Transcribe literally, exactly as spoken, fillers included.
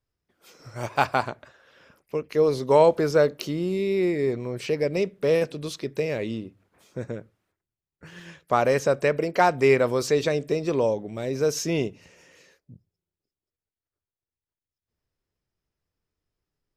Porque os golpes aqui não chega nem perto dos que tem aí. Parece até brincadeira, você já entende logo, mas assim,